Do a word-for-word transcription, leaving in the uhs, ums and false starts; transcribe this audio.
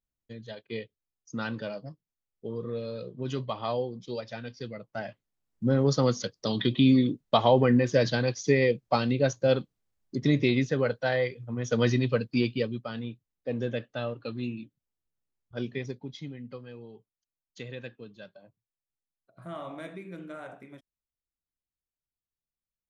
में जाके स्नान करा था। और अ, वो जो बहाव जो अचानक से बढ़ता है, मैं वो समझ सकता हूँ, क्योंकि बहाव बढ़ने से अचानक से पानी का स्तर इतनी तेजी से बढ़ता है, हमें समझ ही नहीं पड़ती है कि अभी पानी कंधे तक था और कभी हल्के से कुछ ही मिनटों में वो चेहरे तक पहुंच जाता है। हाँ, मैं भी गंगा आरती में